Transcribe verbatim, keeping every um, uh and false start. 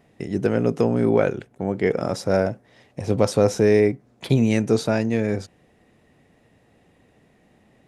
Yo también lo tomo igual, como que, o sea, eso pasó hace quinientos años.